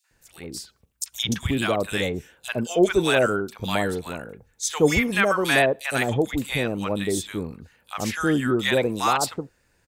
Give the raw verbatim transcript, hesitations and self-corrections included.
tweets. He tweeted out today an open letter to Meyers Leonard. So we've never met, and I hope we can one day soon. I'm sure you're getting lots of